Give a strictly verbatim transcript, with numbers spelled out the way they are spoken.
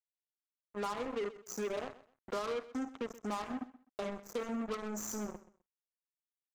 来为节，罗斯克曼，and Chen Wenxi.